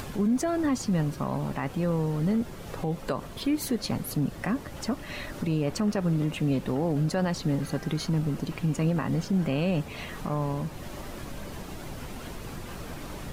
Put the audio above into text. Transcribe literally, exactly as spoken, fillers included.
운전하시면서 라디오는 더욱더 필수지 않습니까? 그렇죠? 우리 애청자분들 중에도 운전하시면서 들으시는 분들이 굉장히 많으신데 어,